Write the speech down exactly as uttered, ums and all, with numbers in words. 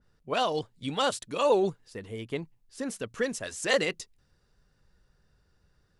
"Well, you must go," said Haken, "since the prince has said it."